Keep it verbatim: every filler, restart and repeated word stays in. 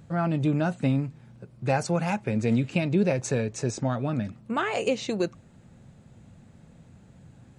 around and do nothing, that's what happens. And you can't do that to, to smart women. My issue with